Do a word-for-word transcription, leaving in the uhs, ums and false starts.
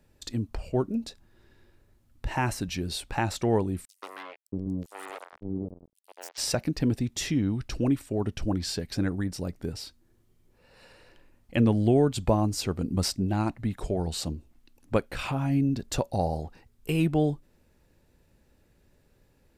important passages pastorally. Second Timothy two, twenty-four to twenty-six, and it reads like this. And the Lord's bondservant must not be quarrelsome, but kind to all, able